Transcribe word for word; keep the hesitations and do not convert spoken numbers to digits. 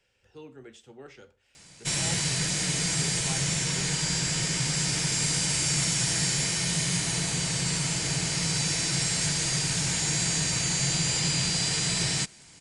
pilgrimage to worship.